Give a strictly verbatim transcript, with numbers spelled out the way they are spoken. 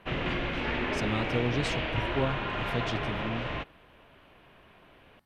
Ça m'a interrogé sur pourquoi en fait j'étais venu